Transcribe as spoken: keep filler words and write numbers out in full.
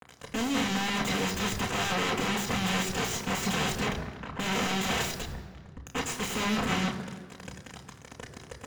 Any humanity is justified against injustice is suggested or unjust. It's the same thing.